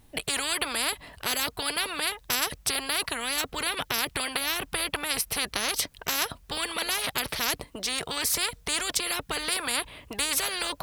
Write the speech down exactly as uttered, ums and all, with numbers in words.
ई road मे अराकोनम मे आ चेन्नईक रोयापुरम आ टोंडैयारपेट मे स्थित अछि आ पोनमलाई अर्थात जी ओ सी तिरुचिरापल्ली मे डीजल लोको